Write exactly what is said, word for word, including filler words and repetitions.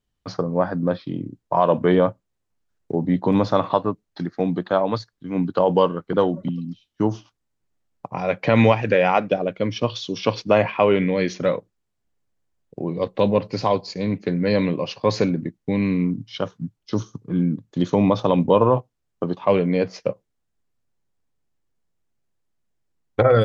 مثلا واحد ماشي في عربية، وبيكون مثلا حاطط التليفون بتاعه، ماسك التليفون بتاعه بره كده، وبيشوف على كام واحد هيعدي على كام شخص، والشخص ده هيحاول إن هو يسرقه. ويعتبر تسعة وتسعين في المية من الأشخاص اللي بيكون شاف تشوف التليفون مثلا بره، فبتحاول إن هي تسرقه.